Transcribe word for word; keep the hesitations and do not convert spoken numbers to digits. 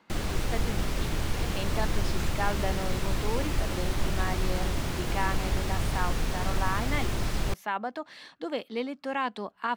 Stati Uniti, e intanto si scaldano i motori per le primarie repubblicane della South Carolina il prossimo sabato, dove l'elettorato